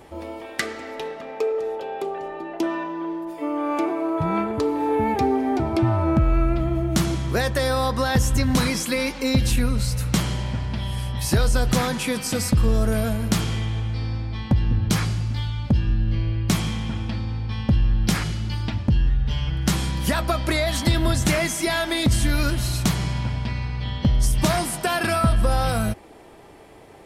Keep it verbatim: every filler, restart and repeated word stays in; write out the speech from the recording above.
В этой области мыслей и чувств все закончится скоро. Я по-прежнему здесь, я мечусь с полвторого.